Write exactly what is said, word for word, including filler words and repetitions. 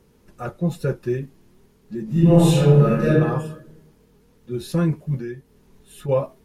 À constater les dimensions d'un aimar de cinq coudées, soit